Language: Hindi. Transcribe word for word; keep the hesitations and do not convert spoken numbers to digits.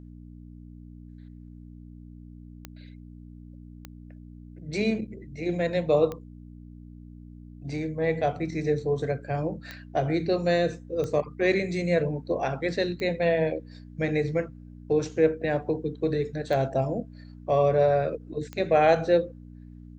जी, जी मैंने बहुत जी मैं काफ़ी चीज़ें सोच रखा हूँ। अभी तो मैं सॉफ्टवेयर इंजीनियर हूँ, तो आगे चल के मैं मैनेजमेंट पोस्ट पे अपने आप को खुद को देखना चाहता हूँ। और अ, उसके बाद जब